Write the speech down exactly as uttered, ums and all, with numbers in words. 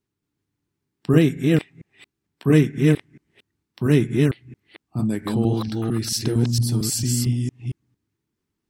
Break, break, break, on the cold grey stones of sea.